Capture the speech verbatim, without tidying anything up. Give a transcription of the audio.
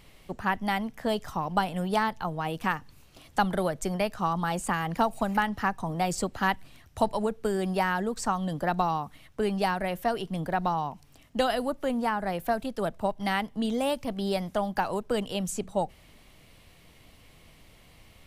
สุพัฒน์นั้นเคยขอใบอนุญาตเอาไว้ค่ะตำรวจจึงได้ขอหมายศาลเข้าค้นบ้านพักของนายสุพัฒน์พบอาวุธปืนยาวลูกซองหนึ่งกระบอกปืนยาวไรเฟิลอีกหนึ่งกระบอกโดยอาวุธปืนยาวไรเฟิลที่ตรวจพบนั้นมีเลขทะเบียนตรงกับอาวุธปืน เอ็ม สิบหก